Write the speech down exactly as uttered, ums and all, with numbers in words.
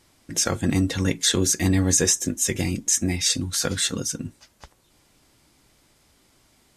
of an intellectual's inner resistance against National Socialism.